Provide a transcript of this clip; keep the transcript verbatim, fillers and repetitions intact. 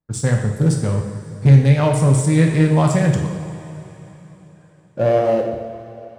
for San Francisco. Can they also see it in Los Angeles? Uh,